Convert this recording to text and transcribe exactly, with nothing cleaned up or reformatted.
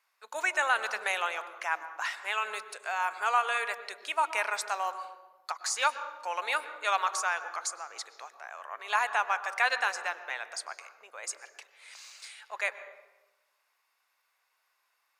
No kuvitellaan nyt, että meillä on joku kämppä. Meillä on nyt, äh, me ollaan löydetty kiva kerrostalo, kaksio, kolmio, joka maksaa joku kaksisataaviisikymmentätuhatta euroa. Niin lähdetään vaikka, että käytetään sitä nyt meillä tässä vaikka niin kuin esimerkkinä. Okei.